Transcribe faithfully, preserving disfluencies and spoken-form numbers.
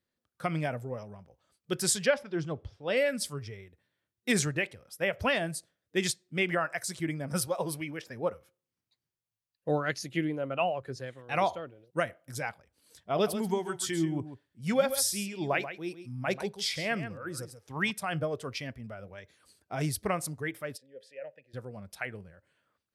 coming out of Royal Rumble. But to suggest that there's no plans for Jade is ridiculous. They have plans. They just maybe aren't executing them as well as we wish they would have. Or executing them at all because they haven't really started it. Right, exactly. Uh, let's, uh, let's move, move over, over to, to U F C lightweight, lightweight Michael, Michael Chandler. Chandler. He's a three-time Bellator champion, by the way. Uh, he's put on some great fights in U F C. I don't think he's ever won a title there.